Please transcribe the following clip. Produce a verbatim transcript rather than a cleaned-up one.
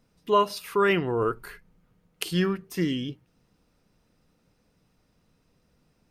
plus framework, Qt